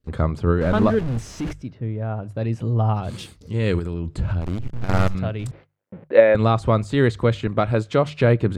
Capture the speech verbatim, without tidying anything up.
come through. And one hundred sixty-two la- yards. That is large. Yeah, with a little tutty. Um, tutty. And last one, serious question, but has Josh Jacobs